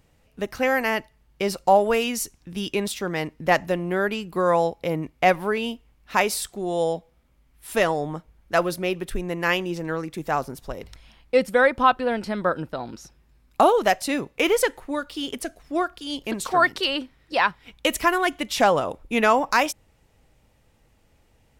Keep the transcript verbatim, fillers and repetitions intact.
The clarinet is always the instrument that the nerdy girl in every high school film that was made between the nineties and early two thousands played. It's very popular in Tim Burton films. Oh, that too. It is a quirky, it's a quirky instrument. Quirky, yeah. It's kind of like the cello, you know? I